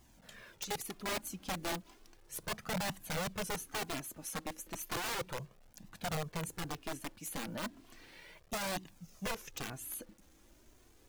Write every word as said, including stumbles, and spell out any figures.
Czyli w sytuacji, kiedy spadkodawca nie pozostawia po sobie w testamentu, w którym ten spadek jest zapisany, i wówczas